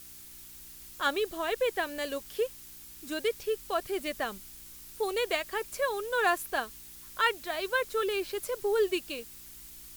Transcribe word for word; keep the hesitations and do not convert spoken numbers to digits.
আমি ভয় পেতাম না লক্ষ্মী, যদি ঠিক পথে যেতাম। ফোনে দেখাচ্ছে অন্য রাস্তা আর ড্রাইভার চলে এসেছে ভুল দিকে।